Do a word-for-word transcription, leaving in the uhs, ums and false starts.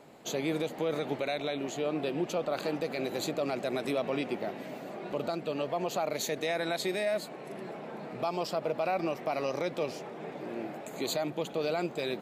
Seguir después, recuperar la ilusión de mucha otra gente que necesita una alternativa política. Por tanto, nos vamos a resetear en las ideas, vamos a prepararnos para los retos que se han puesto delante